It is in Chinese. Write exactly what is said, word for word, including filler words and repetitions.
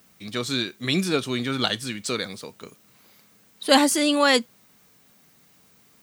就是名字的雏形就是来自于这两首歌。所以它是因为